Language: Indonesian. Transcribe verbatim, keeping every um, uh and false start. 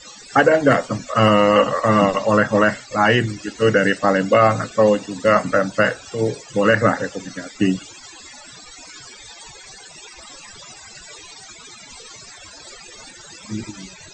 ada nggak uh, uh, oleh-oleh lain gitu dari Palembang atau juga pempek itu bolehlah rekomendasi. Hmm.